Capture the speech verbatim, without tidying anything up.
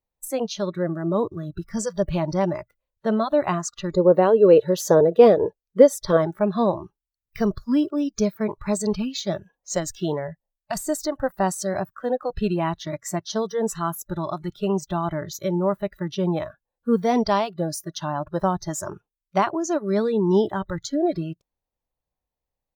raising children remotely because of the pandemic, the mother asked her to evaluate her son again, this time from home. Completely different presentation, says Keener, assistant professor of clinical pediatrics at Children's Hospital of the King's Daughters in Norfolk, Virginia, who then diagnosed the child with autism. That was a really neat opportunity